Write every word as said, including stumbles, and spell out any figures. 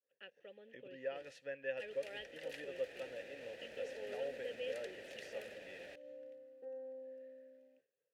Über die Jahreswende hat Gott mich immer wieder daran erinnert, dass Glaube und Werke zusammengehen.